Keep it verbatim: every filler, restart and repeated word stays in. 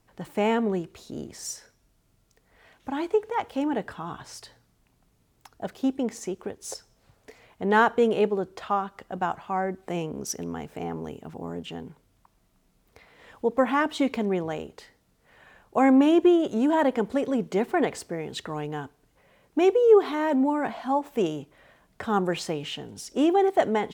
the family piece. But I think that came at a cost of keeping secrets and not being able to talk about hard things in my family of origin. Well, perhaps you can relate. Or maybe you had a completely different experience growing up. Maybe you had more healthy conversations, even if it meant